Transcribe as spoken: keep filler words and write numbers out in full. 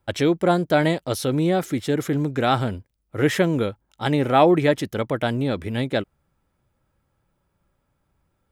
हाचे उपरांत ताणें असमिया फिचर फिल्म ग्राहन, ऋषंग आनी राउड ह्या चित्रपटांनी अभिनय केलो.